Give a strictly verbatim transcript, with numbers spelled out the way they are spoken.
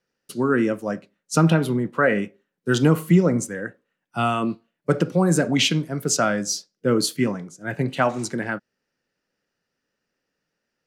worry of like, sometimes when we pray, there's no feelings there. Um, but the point is that we shouldn't emphasize those feelings. And I think Calvin's going to have